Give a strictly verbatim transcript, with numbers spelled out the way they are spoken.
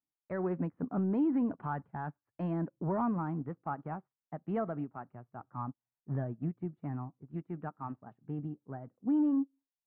Airwave makes some amazing podcasts, and we're online, this podcast, at b l w podcast dot com. The YouTube channel is youtube dot com slash baby led weaning.